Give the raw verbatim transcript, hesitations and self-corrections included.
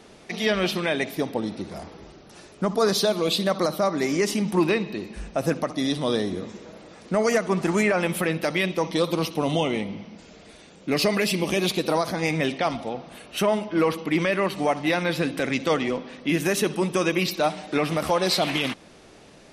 Aquí no es una elección política. No puede serlo, es inaplazable y es imprudente hacer partidismo de ello. No voy a contribuir al enfrentamiento que otros promueven. Los hombres y mujeres que trabajan en el campo son los primeros guardianes del territorio y, desde ese punto de vista, los mejores ambientes.